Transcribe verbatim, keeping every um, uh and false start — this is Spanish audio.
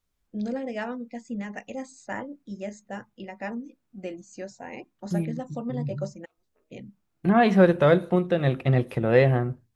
No le agregaban casi nada, era sal y ya está. Y la carne, deliciosa, ¿eh? O sea que es Sí, la sí, forma en la que sí. cocinamos bien. No, y sobre todo el punto en el, en el que lo dejan.